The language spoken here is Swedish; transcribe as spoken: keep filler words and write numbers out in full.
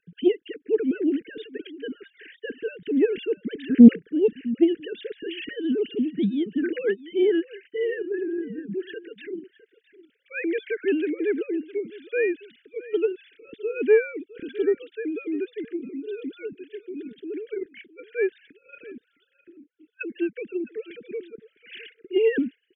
peka på de här olika aspekterna. Därför att de gör oss uppmärksamma på vilka källor som vi drar till vårt sätt att tro. Engelska skildringar är ibland tråkigt. Så är det absolut att det är den distinktionen som man har gjort med en typ av tro.